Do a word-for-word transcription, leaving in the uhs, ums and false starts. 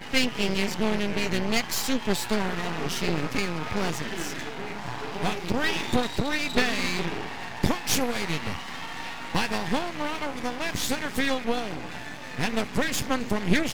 thinking is going to be the next superstar on the machine, Taylor Pleasants. A three for three day, punctuated by the home run over the left center field wall. And the freshman from Houston.